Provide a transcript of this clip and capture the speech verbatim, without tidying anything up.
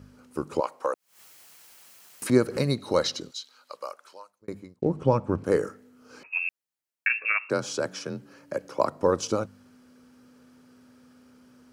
for clock parts. If you have any questions about clock making or clock repair, discuss section at clock parts dot com.